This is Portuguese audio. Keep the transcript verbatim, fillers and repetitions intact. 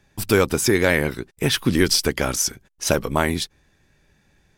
O Toyota C H R é escolher destacar-se. Saiba mais